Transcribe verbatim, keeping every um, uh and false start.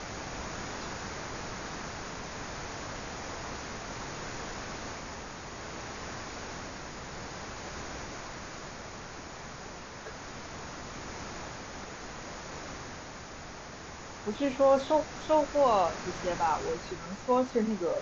不是说收收获这些吧，我只能说是那个